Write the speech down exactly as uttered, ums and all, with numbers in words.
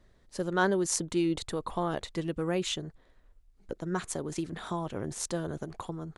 so the manner was subdued to a quiet deliberation, but the matter was even harder and sterner than common.